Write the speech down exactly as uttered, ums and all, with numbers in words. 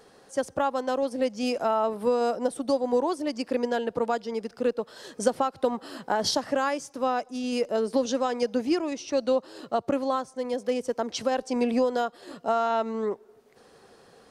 Ця справа на розгляді, в, на судовому розгляді, кримінальне провадження відкрито за фактом шахрайства і зловживання довірою щодо привласнення, здається, там чверті мільйона